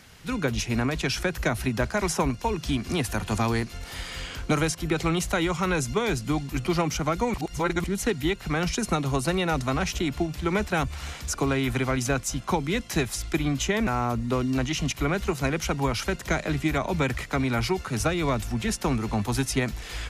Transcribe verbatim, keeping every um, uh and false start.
Druga dzisiaj na mecie Szwedka Frida Karlsson, Polki nie startowały. Norweski biatlonista Johannes Bö z dużą przewagą w piłce bieg mężczyzn na dochodzenie na dwanaście i pół kilometra. Z kolei w rywalizacji kobiet w sprincie na, do, na dziesięć kilometrów najlepsza była Szwedka Elvira Oberg. Kamila Żuk zajęła dwudziestą drugą pozycję.